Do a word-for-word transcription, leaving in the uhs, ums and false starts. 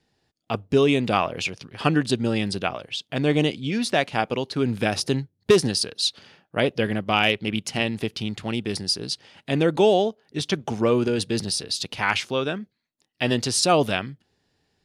a billion dollars or th- hundreds of millions of dollars. And they're going to use that capital to invest in businesses, right? They're going to buy maybe ten, fifteen, twenty businesses. And their goal is to grow those businesses, to cash flow them, and then to sell them